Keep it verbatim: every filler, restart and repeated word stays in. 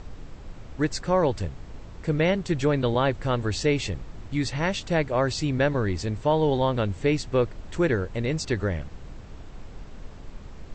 Ritz-Carlton. Command to join the live conversation. Use hashtag R C Memories and follow along on Facebook, Twitter, and Instagram.